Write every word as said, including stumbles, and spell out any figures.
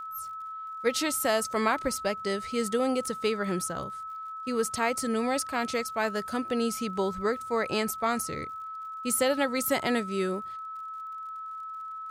Richards says, from my perspective, he is doing it to favor himself. He was tied to numerous contracts by the companies he both worked for and sponsored. He said in a recent interview,